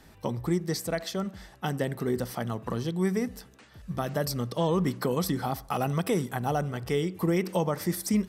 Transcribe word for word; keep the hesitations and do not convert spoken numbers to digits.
concrete the extraction, and then create a final project with it. But that's not all, because you have Alan McKay, and Alan McKay created over fifteen